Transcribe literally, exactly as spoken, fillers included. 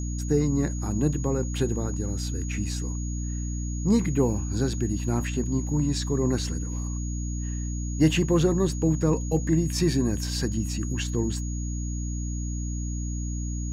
stejně a nedbale předváděla své číslo. Nikdo ze zbylých návštěvníků ji skoro nesledoval. Větší pozornost poutal opilý cizinec sedící u stolu.